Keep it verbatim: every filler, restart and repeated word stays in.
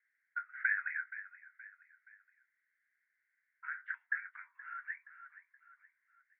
Failure, failure, failure, failure. I'm talking about learning, learning, learning, learning.